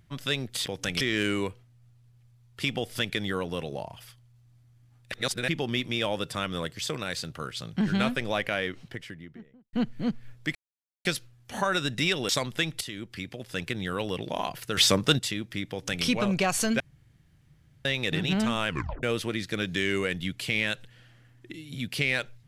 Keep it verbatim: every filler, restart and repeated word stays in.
something to thinking to people thinking you're a little off. And people meet me all the time. And they're like, "You're so nice in person. Mm-hmm. You're nothing like I pictured you being." Because part of the deal is something to people thinking you're a little off. There's something to people thinking, keep well, them guessing. Thing at mm-hmm. any time, knows what he's going to do, and you can't, you can't